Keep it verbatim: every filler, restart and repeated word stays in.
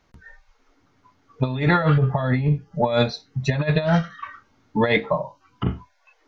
The leader of the party was Gennady Raikov.